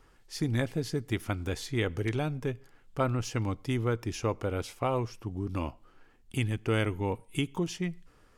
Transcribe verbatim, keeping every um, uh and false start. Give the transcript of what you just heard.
συνέθεσε τη φαντασία Μπριλάντε πάνω σε μοτίβα της όπερας Φάουστ του Γκουνό. Είναι το έργο είκοσι